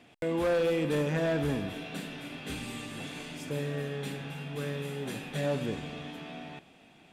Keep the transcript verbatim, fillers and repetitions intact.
Stairway to heaven. Stairway to heaven.